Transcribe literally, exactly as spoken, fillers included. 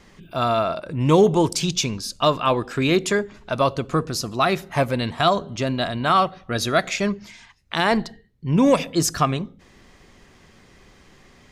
uh, noble teachings of our Creator about the purpose of life, heaven and hell, Jannah and Nar, resurrection. And Nuh is coming.